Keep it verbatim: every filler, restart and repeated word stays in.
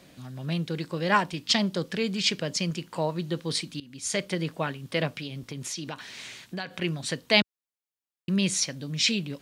Al momento ricoverati centotredici pazienti Covid positivi, sette dei quali in terapia intensiva. Dal primo settembre messi a domicilio